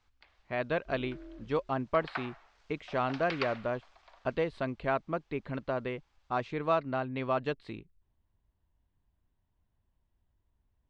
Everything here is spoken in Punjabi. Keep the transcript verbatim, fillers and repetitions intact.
ਹੈਦਰ ਅਲੀ, ਜੋ ਅਨਪੜ੍ਹ ਸੀ, ਇੱਕ ਸ਼ਾਨਦਾਰ ਯਾਦਦਾਸ਼ਤ ਅਤੇ ਸੰਖਿਆਤਮਕ ਤੀਖਣਤਾ ਦੇ ਆਸ਼ੀਰਵਾਦ ਨਾਲ ਨਿਵਾਜਤ ਸੀ।